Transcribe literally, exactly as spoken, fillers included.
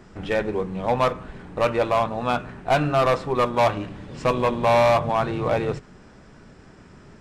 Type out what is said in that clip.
جابر وابن عمر رضي الله عنهما أن رسول الله صلى الله عليه وآله وسلم